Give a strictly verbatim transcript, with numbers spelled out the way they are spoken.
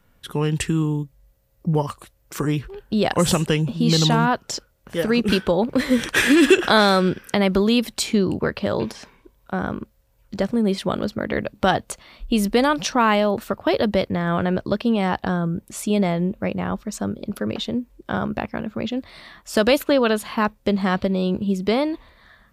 is going to walk free. Yes. Or something. He minimum. shot yeah. three people. um, and I believe two were killed. Um, definitely at least one was murdered. But he's been on trial for quite a bit now. And I'm looking at um, C N N right now for some information, um, background information. So basically what has hap- been happening, he's been